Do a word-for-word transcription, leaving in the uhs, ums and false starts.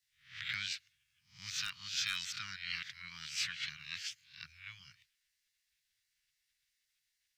Because once that one sale's done, you have to move on and search out a next a new one.